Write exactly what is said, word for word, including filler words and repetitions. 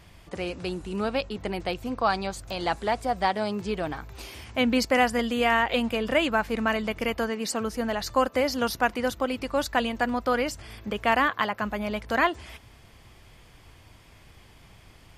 entre veintinueve y treinta y cinco años en la playa d'Aro en Girona. En vísperas del día en que el rey va a firmar el decreto de disolución de las Cortes, los partidos políticos calientan motores de cara a la campaña electoral.